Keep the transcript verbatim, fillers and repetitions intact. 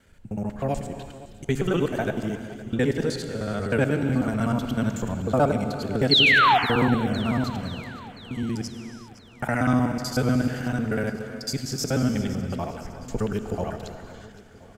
more profit. If you look at the latest uh, revenue announcement from the government, the latest revenue announcement is around seven hundred sixty-seven million dollars for the quarter.